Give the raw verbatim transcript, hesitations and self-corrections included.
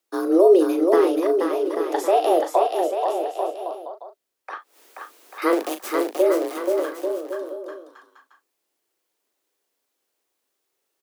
on luminen taikainen, mutta se ei ole. Hän, hän, hän, hän, hän.